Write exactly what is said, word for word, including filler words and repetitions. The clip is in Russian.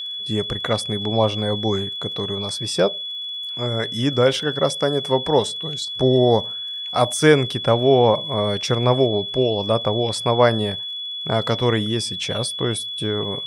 те прекрасные бумажные обои, которые у нас висят. И дальше как раз станет вопрос, то есть по оценке того чернового пола, да, того основания, который есть сейчас, то есть